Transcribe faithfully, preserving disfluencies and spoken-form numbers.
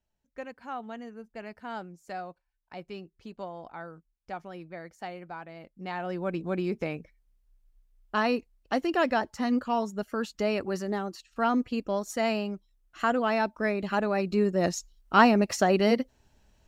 it's going to come? When is this going to come? So I think people are definitely very excited about it. Natalie, what do you, what do you think? I I think I got ten calls the first day it was announced from people saying, how do I upgrade? How do I do this? I am excited.